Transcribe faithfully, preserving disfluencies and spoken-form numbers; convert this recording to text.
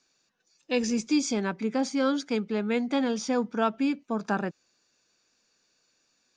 Existeixen aplicacions que implementen el seu propi porta-retorn.